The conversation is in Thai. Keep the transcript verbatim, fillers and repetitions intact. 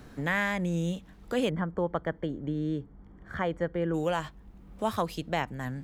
หน้านี้ก็เห็นทำตัวปกติดีใครจะไปรู้ล่ะว่าเขาคิดแบบนั้น